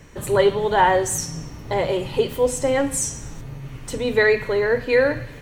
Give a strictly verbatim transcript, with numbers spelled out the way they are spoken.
It's labeled as a hateful stance. To be very clear here,